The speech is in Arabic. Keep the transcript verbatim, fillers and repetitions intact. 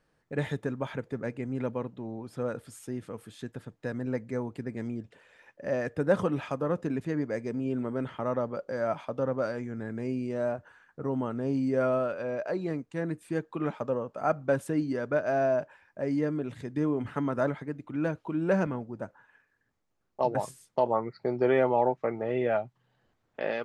ريحة البحر بتبقى جميلة برضو سواء في الصيف أو في الشتاء، فبتعمل لك جو كده جميل. آه، تداخل الحضارات اللي فيها بيبقى جميل، ما بين حضارة بقى حضارة بقى يونانية، رومانية، آه، أيا كانت فيها كل الحضارات، عباسية بقى، أيام الخديوي ومحمد علي والحاجات دي كلها كلها موجودة. طبعا بس طبعا اسكندرية معروفة إن هي